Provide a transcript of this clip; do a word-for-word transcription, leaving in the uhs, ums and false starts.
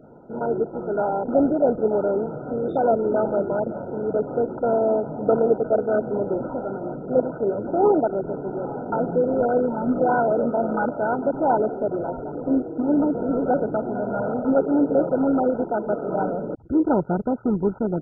Mai ales de la gândire în primul rând și șalea mai mari și respect domeniul pe care vreau să mă duc. Medicină. Ce unde vreau să studiez? Algerii, ori Anglia, ori în Danemarca. De ce ai ales țările astea? Sunt mult mai civilizate față de noi. Învățământul este mult mai ridicat față de ale. Printre oferte sunt burse de